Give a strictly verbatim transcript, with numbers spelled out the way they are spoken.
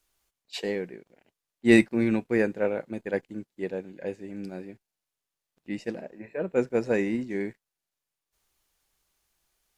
Chévere, weón. Y ahí como uno podía entrar a meter a quien quiera en- a ese gimnasio. Yo hice, la, yo hice hartas cosas ahí, yo